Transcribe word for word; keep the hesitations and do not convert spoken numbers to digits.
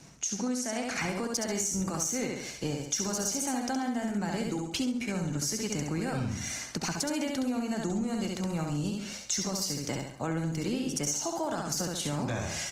죽을사에 갈것자를 쓴 것을 예, 죽어서 세상을 떠난다는 말에 높인 표현으로 쓰게 되고요. 음. 또 박정희 대통령이나 노무현 대통령이 죽었을 때 언론들이 이제 서거라고 썼죠. 네.